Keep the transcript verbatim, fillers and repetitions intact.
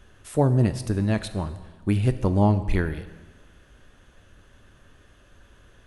Four minutes to the next one. We hit the long period.